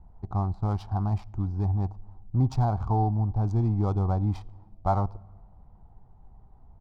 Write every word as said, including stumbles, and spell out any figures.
سکانساش همش تو ذهنت میچرخه و منتظر یادآوریش برات